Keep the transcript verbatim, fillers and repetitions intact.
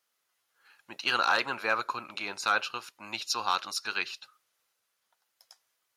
Mit ihren eigenen Werbekunden gehen Zeitschriften nicht so hart ins Gericht.